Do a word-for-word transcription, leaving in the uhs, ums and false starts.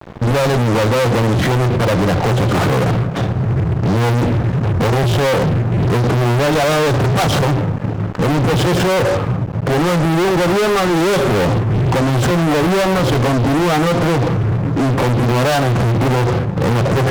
reales en igualdad de condiciones para que las cosas sucedan. Bien, por eso el tribunal ha dado este paso en un proceso que no es ni de un gobierno ni de otro. Comenzó un gobierno, se continúan otros y continuarán en el futuro en los próximos